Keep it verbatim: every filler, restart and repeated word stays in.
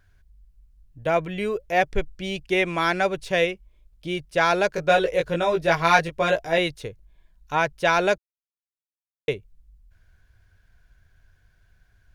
WFP के मानब छै कि चालक दल एखनहुँ जहाज पर अछि आ चालक